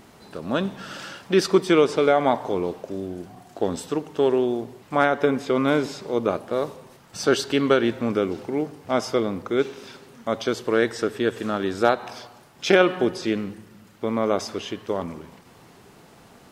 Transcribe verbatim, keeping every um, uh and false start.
săptămâni. Discuțiile o să le am acolo cu constructorul. Mai atenționez odată să-și schimbe ritmul de lucru, astfel încât acest proiect să fie finalizat cel puțin până la sfârșitul anului.